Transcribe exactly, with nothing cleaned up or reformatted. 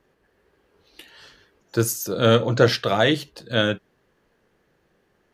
Das äh, unterstreicht äh,